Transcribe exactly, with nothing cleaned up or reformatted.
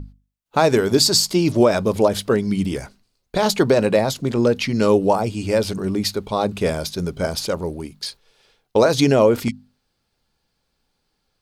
Hi there, this is Steve Webb of LifeSpring Media. Pastor Bennett asked me to let you know why he hasn't released a podcast in the past several weeks. Well, as you know, if you